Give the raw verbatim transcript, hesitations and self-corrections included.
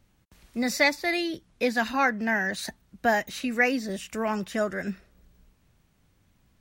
Necessity is a hard nurse, but she raises strong children.